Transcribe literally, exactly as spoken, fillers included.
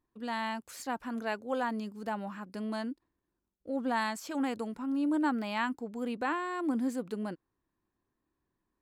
जेब्ला खुस्रा फानग्रा गलानि गुदामाव हाबदोंमोन, अब्ला सेवनाय दंफांनि मोनामनाया आंखौ बोरैबा मोनहोजोबदोंमोन।